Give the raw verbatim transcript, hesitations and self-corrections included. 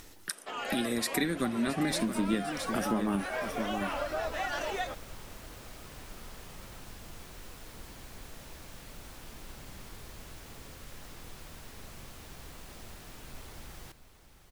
Le escribe con enorme sencillez a su amada.